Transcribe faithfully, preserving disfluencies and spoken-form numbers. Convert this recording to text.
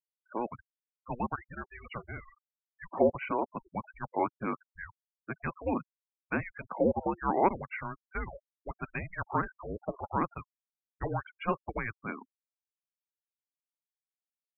Good. Celebrity interviews are new. You call the shop with what's in your podcast queue, then guess what? Now you can call them on your auto insurance too, with the Name Your Price tool from Progressive. It works just the way it sounds.